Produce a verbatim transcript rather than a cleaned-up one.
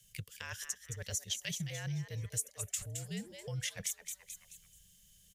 gebracht, über das wir sprechen werden, denn du bist Autorin und schreibst